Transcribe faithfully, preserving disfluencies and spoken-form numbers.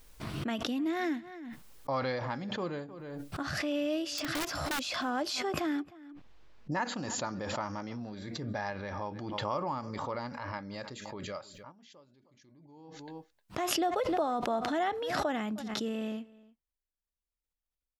مگه نه؟ آره همینطوره. آخه چقدر خوشحال شدم. نتونستم بفهمم این موضوع که بره ها بوتا رو هم میخورن اهمیتش کجاست. اما شازده کوچولو گفت پس لابد بابا پارم میخورن دیگه.